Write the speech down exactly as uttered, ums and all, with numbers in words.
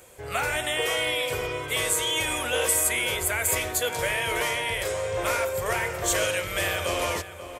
My name is Ulysses. I seek to bury my fractured memory.